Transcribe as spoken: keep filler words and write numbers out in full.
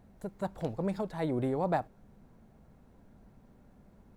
แต่ผมก็ไม่เข้าใจอยู่ดีว่าแบบ